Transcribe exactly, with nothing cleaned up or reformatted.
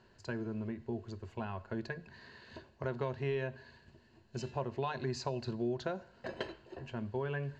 stay within the meatball because of the flour coating. What I've got here is a pot of lightly salted water, which I'm boiling.